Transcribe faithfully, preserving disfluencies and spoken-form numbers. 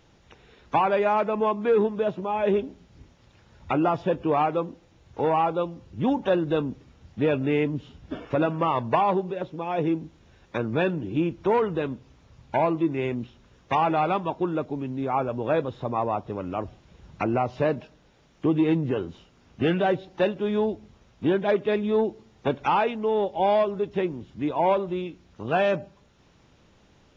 Qala ya Adam abbihum bi asma'ihim. Allah said to Adam, O Adam, you tell them their names. Falamma abbahum bi asma'ihim. And when he told them all the names, Qala alam aqul lakum inni a'lamu ghayba as-samawati wal ard. Allah said to the angels, didn't I tell to you, didn't I tell you that I know all the things, the all the ghaib